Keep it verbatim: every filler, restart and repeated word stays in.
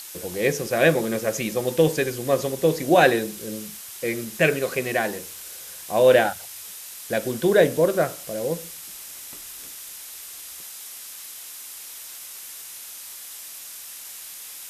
porque eso sabemos que no es así, somos todos seres humanos, somos todos iguales en, en términos generales. Ahora, ¿la cultura importa para vos?